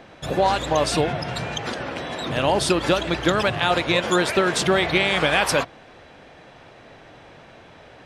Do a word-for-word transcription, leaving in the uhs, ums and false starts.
Quad muscle. And also Doug McDermott out again for his third straight game, and that's a